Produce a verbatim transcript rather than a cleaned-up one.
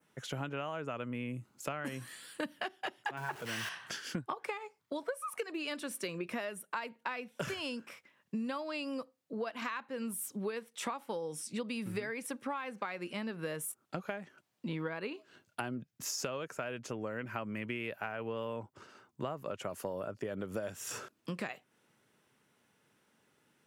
extra hundred dollars out of me. Sorry. It's not happening. Okay. Well, this is going to be interesting because I, I think knowing what happens with truffles, you'll be mm-hmm. very surprised by the end of this. Okay. You ready? I'm so excited to learn how maybe I will love a truffle at the end of this. Okay.